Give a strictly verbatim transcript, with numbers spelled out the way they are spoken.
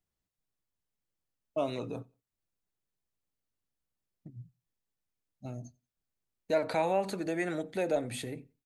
Anladım. Evet. Ya kahvaltı bir de beni mutlu eden bir şey.